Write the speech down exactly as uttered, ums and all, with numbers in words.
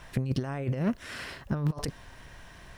niet leiden. En wat ik